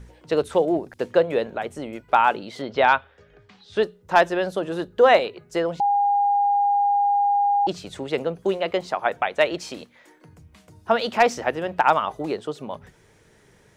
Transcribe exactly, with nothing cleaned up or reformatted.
这个错误的根源来自于巴黎世家，所以他在这边说就是对这些东西一起出现，跟不应该跟小孩摆在一起。他们一开始还这边打马虎眼，说什么